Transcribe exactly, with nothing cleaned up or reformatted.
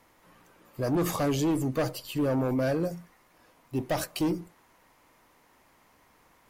La naufragée vaut particulièrement mal des parquets